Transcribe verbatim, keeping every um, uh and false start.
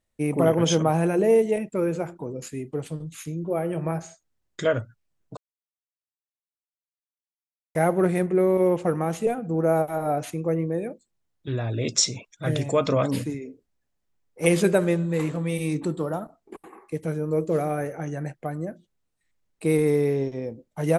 Y Con para conocer razón. más de las leyes, todas esas cosas, sí, pero son cinco años más. Claro. Acá, por ejemplo, farmacia dura cinco años y medio. La leche. Aquí Eh, cuatro años. sí, eso también me dijo mi tutora, que está haciendo doctorado a- allá en España, que allá